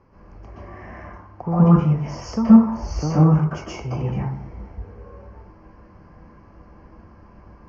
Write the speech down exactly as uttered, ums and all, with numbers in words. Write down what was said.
Корень сто сорок четыре.